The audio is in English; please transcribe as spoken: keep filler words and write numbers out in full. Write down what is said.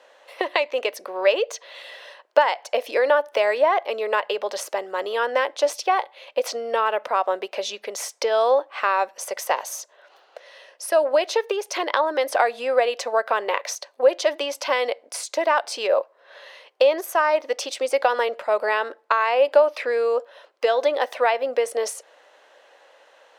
I think it's great. But if you're not there yet and you're not able to spend money on that just yet, it's not a problem because you can still have success. So which of these ten elements are you ready to work on next? Which of these ten stood out to you? Inside the Teach Music Online program, I go through building a thriving business